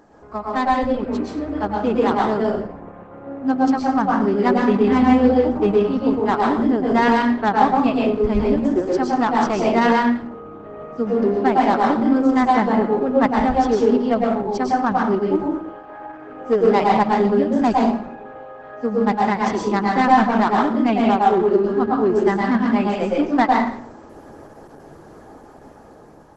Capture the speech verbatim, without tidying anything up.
Có ta thêm một chút nước ấm để tạo nở. Ngâm trong khoảng mười lăm đến hai mươi phút đến khi bột gạo nở ra và bóp nhẹ thấy nước sữa trong gạo chảy ra. Dùng túi vải gạo nước mưa sa sàn một khuôn mặt theo chiều kim đồng hồ trong khoảng mười phút. Rửa lại mặt với nước sạch. Dùng mặt nạ trị nám da bằng gạo nước này vào buổi tối hoặc buổi sáng hàng ngày sẽ giúp bạn